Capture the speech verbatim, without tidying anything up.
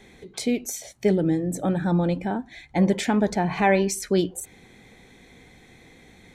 Toots Thielemans on harmonica, and the trumpeter Harry Sweets.